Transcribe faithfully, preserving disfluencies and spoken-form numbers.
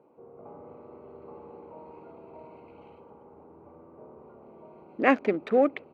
Nach dem Tod